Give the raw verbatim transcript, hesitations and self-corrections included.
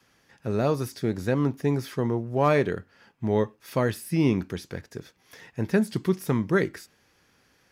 allows us to examine things from a wider, more far-seeing perspective, and tends to put some brakes